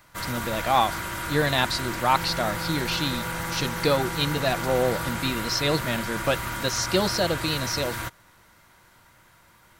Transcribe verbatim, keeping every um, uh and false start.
And they'll be like, oh, you're an absolute rock star. He or she should go into that role and be the sales manager. But the skill set of being a sales